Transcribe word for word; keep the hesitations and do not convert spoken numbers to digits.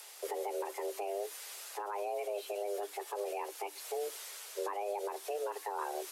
independent mercantil, treballar i dirigir la indústria familiar tèxtil, Varella Martí, Marca Val.